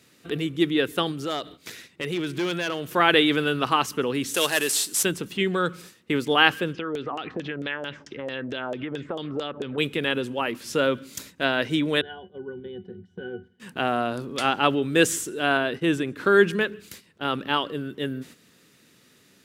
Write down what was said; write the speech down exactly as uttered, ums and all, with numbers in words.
and he'd give you a thumbs up. And he was doing that on Friday, even in the hospital. He still had his sense of humor. He was laughing through his oxygen mask and uh, giving thumbs up and winking at his wife. So uh, he went out a romantic. So uh, I, I will miss uh, his encouragement um, out in, in